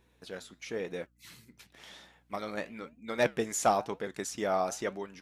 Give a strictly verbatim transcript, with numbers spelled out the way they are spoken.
cioè succede, ma non è, no- non è pensato perché sia, sia buon